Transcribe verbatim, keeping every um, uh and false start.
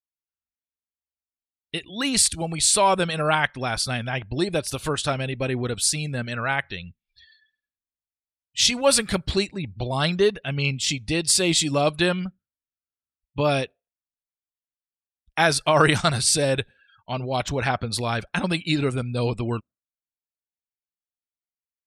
at least when we saw them interact last night, and I believe that's the first time anybody would have seen them interacting, she wasn't completely blinded. I mean, she did say she loved him, but as Ariana said on Watch What Happens Live, I don't think either of them know the word.